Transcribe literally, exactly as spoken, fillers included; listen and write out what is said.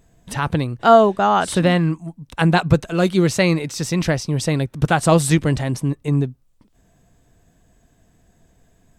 It's happening. Oh God. So then, and that, but like you were saying, it's just interesting. You were saying like, but that's also super intense in, in the